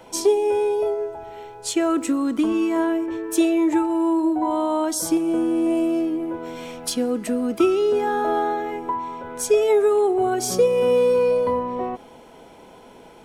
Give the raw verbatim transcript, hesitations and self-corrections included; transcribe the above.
心，求主的爱进入我心，求主的爱进入我心。